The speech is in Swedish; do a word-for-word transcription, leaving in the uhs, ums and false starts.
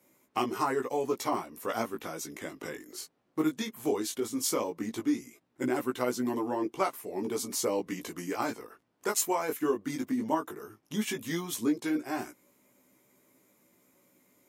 I'm hired all the time for advertising campaigns. But a deep voice doesn't sell B two B. And advertising on the wrong platform doesn't sell B two B either. That's why if you're a B two B marketer, you should use LinkedIn Ads.